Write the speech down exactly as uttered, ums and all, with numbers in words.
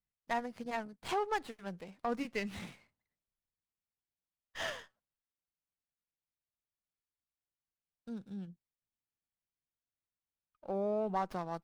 나는 그냥 태움만 주면 돼. 어디든. 응, 응. 오, 맞아, 맞아.